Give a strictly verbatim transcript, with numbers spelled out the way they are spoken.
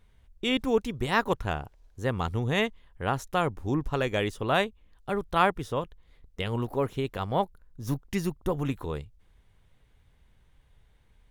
এইটো অতি বেয়া কথা যে মানুহে ৰাস্তাৰ ভুল ফালে গাড়ী চলায় আৰু তাৰ পিছত তেওঁলোকৰ সেই কামক যুক্তিযুক্ত বুলি কয়।